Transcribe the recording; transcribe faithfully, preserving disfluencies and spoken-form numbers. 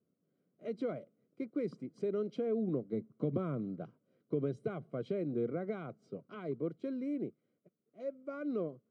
E cioè che questi, se non c'è uno che comanda come sta facendo il ragazzo ai porcellini, e vanno